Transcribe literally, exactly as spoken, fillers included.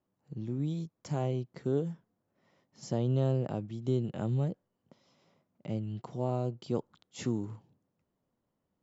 Liu Thai Ker, Zainal Abidin Ahmad and Kwa Geok Choo